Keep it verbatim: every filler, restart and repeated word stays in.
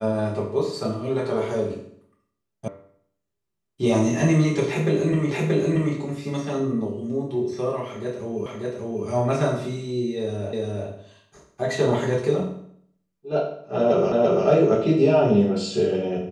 آه طب بص انا اقول لك على حاجه. يعني انمي، انت بتحب الانمي تحب الانمي يكون فيه مثلا غموض واثاره وحاجات او حاجات او او مثلا في آه، اكشن وحاجات كده. لا آه آه ايوه اكيد يعني، بس